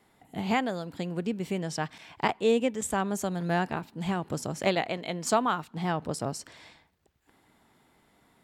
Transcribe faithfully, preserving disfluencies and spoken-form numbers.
hernede omkring, hvor de befinder sig, er ikke det samme som en mørk aften heroppe hos os, eller en, en sommeraften heroppe hos os.